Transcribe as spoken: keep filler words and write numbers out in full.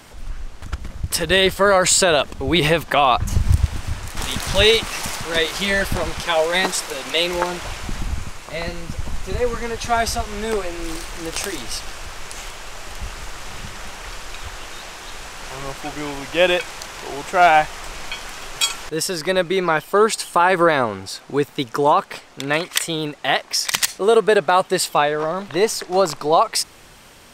Today for our setup, we have got the plate right here from Cow Ranch, the main one. And today we're gonna try something new in, in the trees. I don't know if we'll be able to get it, but we'll try. This is gonna be my first five rounds with the Glock nineteen X. A little bit about this firearm. This was Glock's